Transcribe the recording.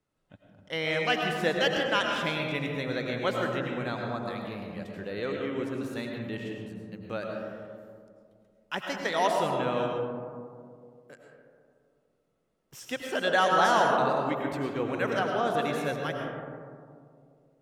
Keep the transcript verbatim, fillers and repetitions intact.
And like you said, that did not change anything with that game. West Virginia went out and won that game yesterday. O U was in the same conditions, but I think they also know. Skip said it out loud a week or two ago, whenever that was, and he says, Mike,